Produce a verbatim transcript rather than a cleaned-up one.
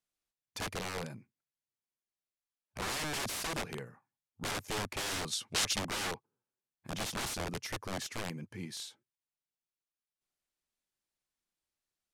Take it all in. A land might settle here, right through cows, watch them grow, and just listen to the trickling stream in peace.